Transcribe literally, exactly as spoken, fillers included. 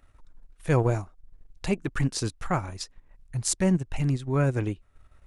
Farewell, take the prince's prize, and spend the pennies worthily.